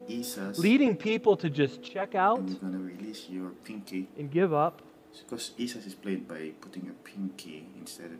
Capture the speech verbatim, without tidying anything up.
Jesus, leading people to just check out and, you're gonna release your pinky and give up. Because Jesus is played by putting your pinky instead of